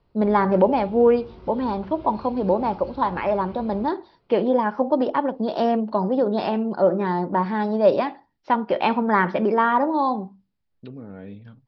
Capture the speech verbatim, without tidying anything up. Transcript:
Mình làm thì bố mẹ vui, bố mẹ hạnh phúc, còn không thì bố mẹ cũng thoải mái để làm cho mình á, kiểu như là không có bị áp lực như em. Còn ví dụ như em ở nhà bà hai như vậy á, xong kiểu em không làm sẽ bị la đúng không? Đúng rồi,